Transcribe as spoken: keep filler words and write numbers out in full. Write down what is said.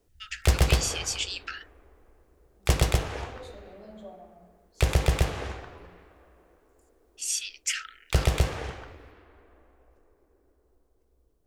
造成的威胁其实一般。属于那种细长的。